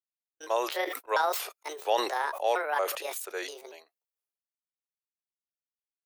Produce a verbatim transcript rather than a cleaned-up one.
Mildred, Ralph, and Wanda all arrived yesterday evening.